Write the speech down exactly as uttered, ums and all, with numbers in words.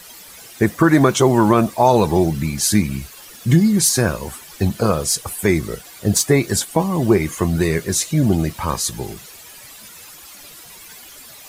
They've pretty much overrun all of old D C. Do yourself and us a favor and stay as far away from there as humanly possible.